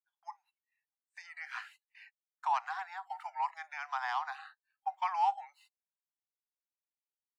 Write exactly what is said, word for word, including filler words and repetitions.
คุณสี่เดือนก่อนหน้านี้ผมถูกลดเงินเดือนมาแล้วนะผมก็รู้ว่าผม